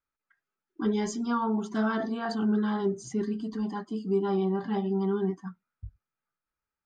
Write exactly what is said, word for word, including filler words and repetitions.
Baina ezinegon gustagarria sormenaren zirrikituetatik bidaia ederra egin genuen eta.